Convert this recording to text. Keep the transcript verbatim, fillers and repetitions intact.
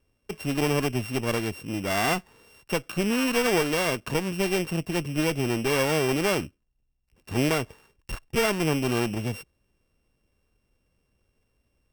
즐거운 하루 되시기 바라겠습니다. 자, 금요일에는 원래 검색엔 차트가 비교가 되는데요. 오늘은 정말 특별한 분 한 분을 모셨습니다.